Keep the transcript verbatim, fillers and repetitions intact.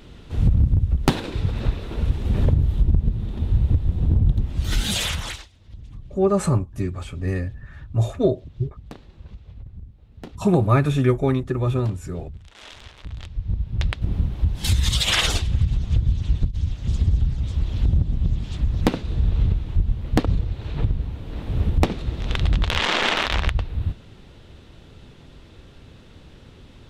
高田山っていう場所で、まあ、ほぼ、ほぼ毎年旅行に行ってる場所なんですよ。